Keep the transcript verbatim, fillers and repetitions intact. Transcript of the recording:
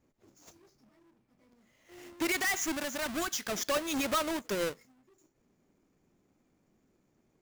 Передай своим разработчикам, что они ебанутые.